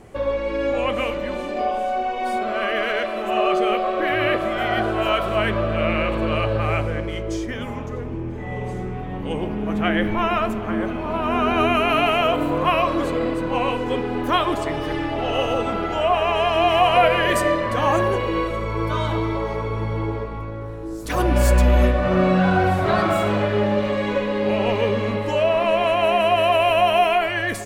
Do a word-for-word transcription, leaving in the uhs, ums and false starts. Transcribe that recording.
I have, I have thousands of them, thousands in all boys. Done? Done. Dunstan. Dunstan.